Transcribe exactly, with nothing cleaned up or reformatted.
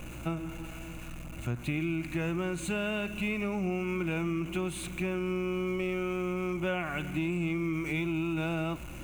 فتلك مساكنهم لم تسكن من بعدهم إلا